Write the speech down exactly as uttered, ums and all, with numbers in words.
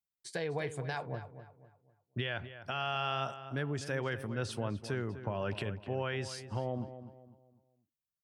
stay away from that one. Yeah. Uh, maybe we stay away from this one too, Parlay Kid. Boys, home.